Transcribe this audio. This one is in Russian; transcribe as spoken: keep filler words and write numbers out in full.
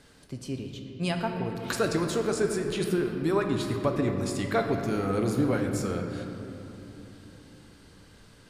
идти речь. Ни о какой. Кстати, вот что касается чисто биологических потребностей, как вот э, развивается